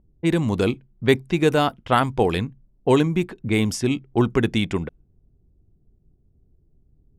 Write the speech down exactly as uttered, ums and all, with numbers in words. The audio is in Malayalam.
ആയിരം മുതൽ വ്യക്തിഗത ട്രാംപോളിൻ ഒളിമ്പിക് ഗെയിംസിൽ ഉൾപ്പെടുത്തിയിട്ടുണ്ട്.